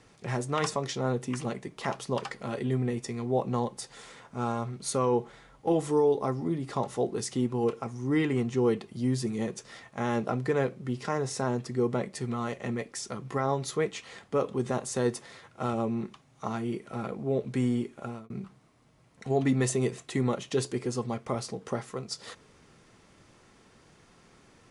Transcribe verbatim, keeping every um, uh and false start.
It has nice functionalities like the caps lock uh, illuminating and whatnot. Um, so overall, I really can't fault this keyboard. I've really enjoyed using it, and I'm gonna be kind of sad to go back to my M X uh, Brown switch, but with that said, um, I uh, won't be um, won't be missing it too much just because of my personal preference.